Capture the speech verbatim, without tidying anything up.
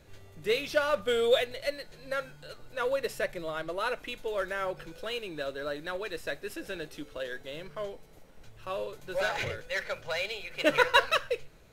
Deja vu, and and now now wait a second, Lime. A lot of people are now complaining though. They're like, now wait a sec, this isn't a two-player game. How how does well, that work? They're complaining. You can hear them.